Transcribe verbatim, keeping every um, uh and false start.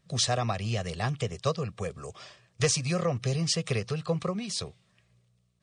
acusar a María delante de todo el pueblo, decidió romper en secreto el compromiso.